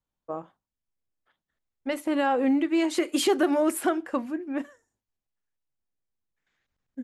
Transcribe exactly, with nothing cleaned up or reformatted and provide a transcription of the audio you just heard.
Vah. Mesela ünlü bir yaşa- iş adamı olsam kabul mü?